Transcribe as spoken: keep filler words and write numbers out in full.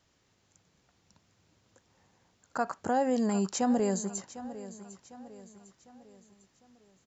как правильно и чем резать